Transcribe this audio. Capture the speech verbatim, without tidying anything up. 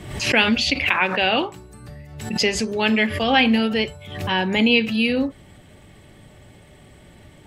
from Chicago, which is wonderful. I know that uh, many of you